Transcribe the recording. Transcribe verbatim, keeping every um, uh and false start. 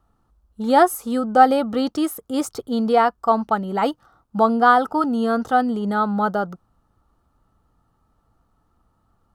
यस युद्धले British east India कम्पनीलाई बङ्गालको नियन्त्रण लिन मद्दत